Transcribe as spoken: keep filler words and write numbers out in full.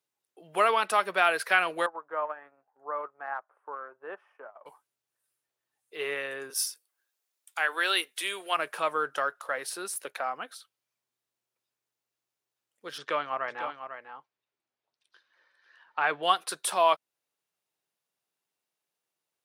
what I want to talk about is kind of where we're going, roadmap for this show, is I really do want to cover Dark Crisis, the comics, which is going on right now. Going on right now. I want to talk